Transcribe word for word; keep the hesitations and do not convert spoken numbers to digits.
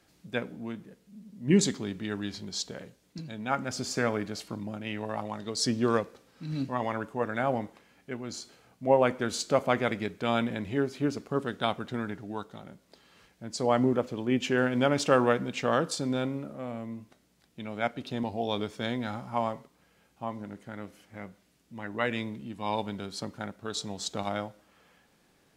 that would musically be a reason to stay. Mm-hmm. And not necessarily just for money or I want to go see Europe mm-hmm. or I want to record an album. It was more like there's stuff I got to get done and here's, here's a perfect opportunity to work on it. And so I moved up to the lead chair and then I started writing the charts and then, um, you know, that became a whole other thing, uh, how, I, how I'm going to kind of have my writing evolve into some kind of personal style.